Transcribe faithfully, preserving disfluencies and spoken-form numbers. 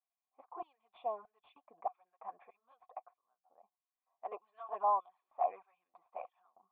His queen had shown that she could govern the country most excellently, and it was not at all necessary for him to stay at home.